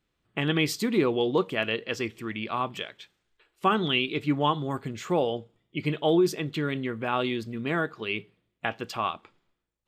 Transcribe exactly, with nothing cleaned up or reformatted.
Anime Studio will look at it as a three D object. Finally, if you want more control, you can always enter in your values numerically at the top.